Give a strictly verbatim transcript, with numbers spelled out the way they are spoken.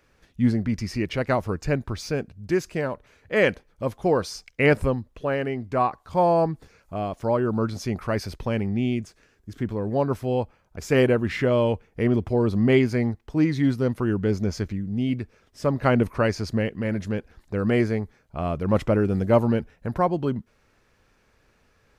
using B T C at checkout for a ten percent discount. And, of course, anthem planning dot com uh, for all your emergency and crisis planning needs. These people are wonderful. I say it every show. Amy Lepore is amazing. Please use them for your business if you need some kind of crisis ma- management. They're amazing. Uh, they're much better than the government and probably